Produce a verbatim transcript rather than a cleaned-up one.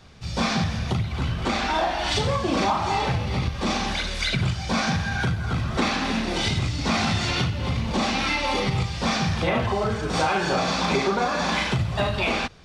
Uh, shouldn't I be walking? Camcorders the size of a paperback? Okay.